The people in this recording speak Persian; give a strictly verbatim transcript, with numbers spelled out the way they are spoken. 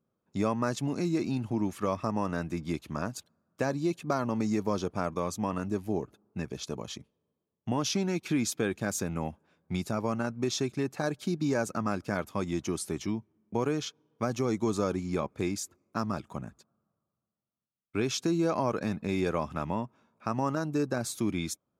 یا مجموعه این حروف را همانند یک متن در یک برنامه واژه پرداز مانند ورد نوشته باشیم. ماشین کریسپر کس نه می تواند به شکل ترکیبی از عملکردهای جستجو، برش و جایگذاری یا پیست عمل کند. رشته آر ان ای راهنما همانند دستوری است